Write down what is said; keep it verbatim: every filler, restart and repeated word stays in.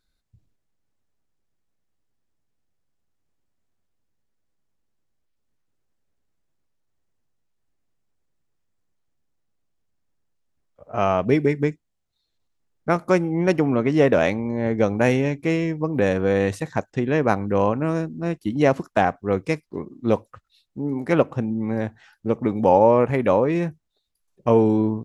Ờ, biết biết biết. Nó có nói chung là cái giai đoạn ờ, gần đây á, cái vấn đề về sát hạch thi lấy bằng đồ nó nó chuyển giao phức tạp, rồi các luật, cái luật hình luật đường bộ thay đổi. Ừ,